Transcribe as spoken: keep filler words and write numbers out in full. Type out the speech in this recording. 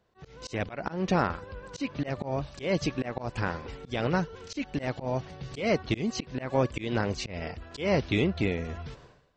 写巴昂扎，积那个也积那个糖，样呢积那个也短积那个短能切，也短短。